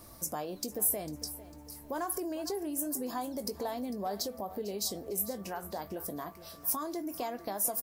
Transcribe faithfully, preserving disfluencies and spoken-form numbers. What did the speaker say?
by eighty percent. One of the major reasons behind the decline in vulture population is the drug diclofenac found in the carcass of